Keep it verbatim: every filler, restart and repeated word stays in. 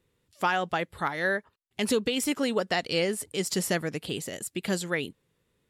filed by prior. And so basically what that is, is to sever the cases because, right,